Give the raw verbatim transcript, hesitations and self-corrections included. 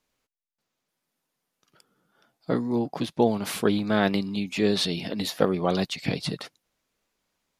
O'Rourke was born a free man in New Jersey and is very well educated.